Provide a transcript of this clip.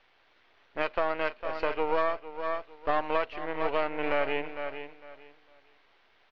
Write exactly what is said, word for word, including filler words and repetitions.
Mətanət Əsədova, Damla kimi müğənnilərin